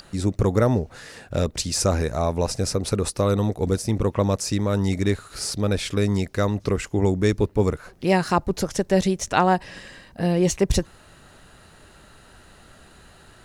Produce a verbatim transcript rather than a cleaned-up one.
programu přísahy a vlastně jsem se dostal jenom k obecným proklamacím a nikdy jsme nešli nikam trošku hlouběji pod povrch. Já chápu, co chcete říct, ale jestli před